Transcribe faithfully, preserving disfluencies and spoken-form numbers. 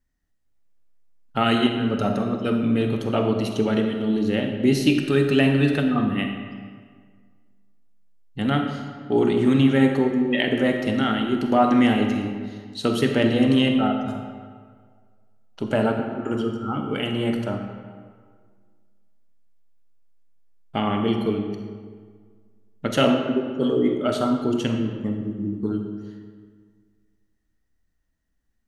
हाँ, ये मैं बताता हूँ, मतलब मेरे को थोड़ा बहुत इसके बारे में नॉलेज है। बेसिक तो एक लैंग्वेज का नाम है है ना। और यूनिवैक और एडवैक थे ना, ये तो बाद में आए थे। सबसे पहले एनिएक आया था। तो पहला कंप्यूटर जो था वो एनिएक था। हाँ बिल्कुल। अच्छा, मतलब चलो एक आसान क्वेश्चन पूछते हैं, बिल्कुल।